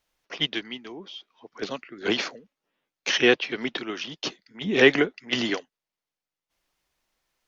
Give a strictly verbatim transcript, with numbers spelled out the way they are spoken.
Pli de Minos représente le griffon, créature mythologique mi-aigle mi-lion.